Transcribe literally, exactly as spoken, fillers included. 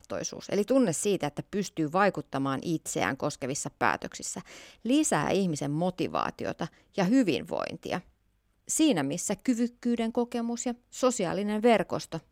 vapaaehtoisuus, eli tunne siitä, että pystyy vaikuttamaan itseään koskevissa päätöksissä, lisää ihmisen motivaatiota ja hyvinvointia. Siinä missä kyvykkyyden kokemus ja sosiaalinen verkosto